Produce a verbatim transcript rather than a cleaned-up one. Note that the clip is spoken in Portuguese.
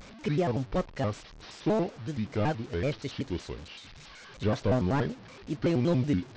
criar um podcast só dedicado a estas situações. Já está online e tem o nome de